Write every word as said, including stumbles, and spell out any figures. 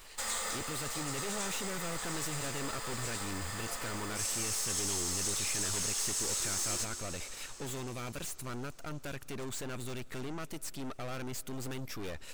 Je to zatím nevyhlášená válka mezi Hradem a Podhradím. Britská monarchie se vinou nedořešeného Brexitu otřásá v základech. Ozónová vrstva nad Antarktidou se navzdory klimatickým alarmistům zmenšuje.